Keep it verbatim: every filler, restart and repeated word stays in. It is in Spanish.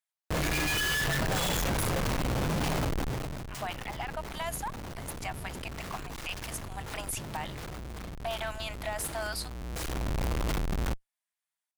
Bueno, a largo plazo, pues ya fue el que te comenté, que es como el principal, pero mientras todo su